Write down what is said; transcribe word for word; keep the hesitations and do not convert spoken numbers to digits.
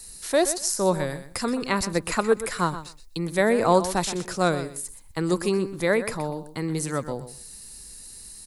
First saw her coming out of a covered cart in very old-fashioned clothes and looking very cold and miserable.